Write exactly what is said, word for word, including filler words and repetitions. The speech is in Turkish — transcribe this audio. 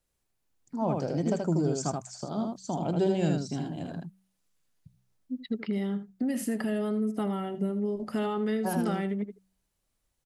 Orada öyle takılıyoruz hafta sonu. Sonra dönüyoruz yani eve. Çok iyi. Değil mi? Sizin karavanınız da vardı. Bu karavan mevzusu da Evet. ayrı bir